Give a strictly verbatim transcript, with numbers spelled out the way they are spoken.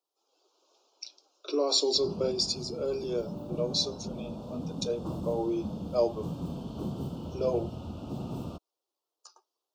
Glass also based his earlier Low Symphony on the David Bowie album "Low".